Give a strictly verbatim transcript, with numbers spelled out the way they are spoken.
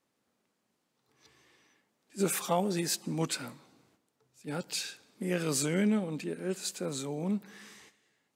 Diese Frau, sie ist Mutter. Sie hat mehrere Söhne und ihr ältester Sohn